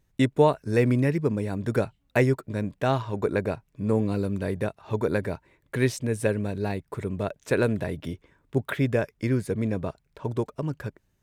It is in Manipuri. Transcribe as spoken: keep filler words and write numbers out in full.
ꯏꯄ꯭ꯋꯥ ꯂꯩꯃꯤꯟꯅꯔꯤꯕ ꯃꯌꯥꯝꯗꯨꯒ ꯑꯌꯨꯛ ꯉꯟꯇꯥ ꯍꯧꯒꯠꯂꯒ ꯅꯣꯡꯉꯥꯜꯂꯝꯗꯥꯏꯗ ꯍꯧꯒꯠꯂꯒ ꯀ꯭ꯔꯤꯁꯅ ꯖꯔꯃ ꯂꯥꯏ ꯈꯨꯔꯨꯝꯕ ꯆꯠꯂꯝꯗꯥꯏꯒꯤ ꯄꯨꯈ꯭ꯔꯤꯗ ꯏꯔꯨꯖꯃꯤꯟꯅꯕ ꯊꯧꯗꯣꯛ ꯑꯃꯈꯛ